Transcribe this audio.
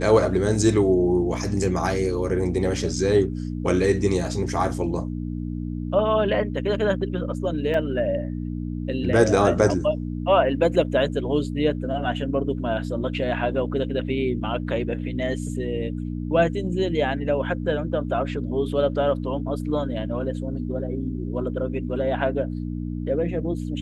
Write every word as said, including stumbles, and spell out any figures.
الاول قبل ما انزل، وحد ينزل معايا يوريني الدنيا ماشيه ازاي، ولا ايه الدنيا؟ عشان مش عارف والله. اه لا، انت كده كده هتلبس اصلا اللي هي ال- ال- البدله، اه البدله. اه البدله بتاعت الغوص ديت، تمام، عشان برضو ما يحصلكش اي حاجه. وكده كده في معاك هيبقى في ناس، آه، وهتنزل يعني. لو حتى لو انت ما بتعرفش تغوص ولا بتعرف تعوم اصلا يعني، ولا سويمنج ولا اي ولا دراجنج ولا اي حاجه، يا باشا بص، مش